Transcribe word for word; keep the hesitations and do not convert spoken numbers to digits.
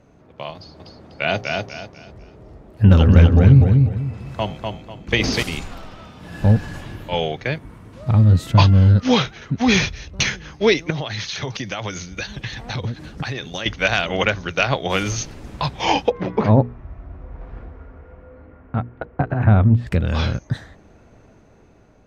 The boss. That, that, that, that. Another red one. Come, come, come. Face me. Oh. Okay. I was trying oh, to. What? Wait, wait, no, I'm joking. That was. That, that was I didn't like that, or whatever that was. Oh. oh. I, I, I'm just gonna.